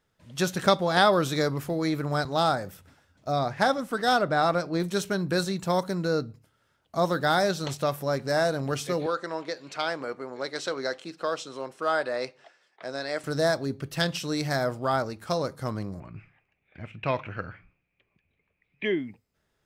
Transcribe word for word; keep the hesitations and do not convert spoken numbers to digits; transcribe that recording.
just a couple hours ago before we even went live. Uh, haven't forgot about it. We've just been busy talking to other guys and stuff like that, and we're still working on getting time open. Like I said, we got Keith Carson's on Friday, and then after that, we potentially have Riley Cullet coming on. I have to talk to her. Dude,